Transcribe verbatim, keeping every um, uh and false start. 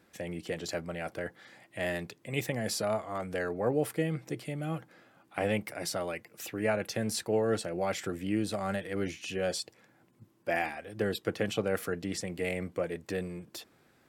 thing. You can't just have money out there. And anything I saw on their Werewolf game that came out, I think I saw like three out of ten scores. I watched reviews on it. It was just bad. There's potential there for a decent game, but it didn't